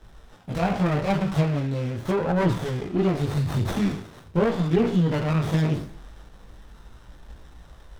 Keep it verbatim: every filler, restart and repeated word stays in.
Og derfor, derfor kan man øh, få årets øh, uddannelsesinitiativ, både som virksomhed, der gør noget særligt,